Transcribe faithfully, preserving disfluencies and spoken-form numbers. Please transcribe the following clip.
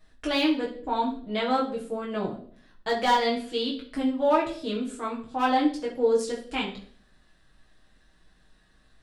claimed with pomp never before known. A gallant fleet convoyed him from Holland to the coast of Kent.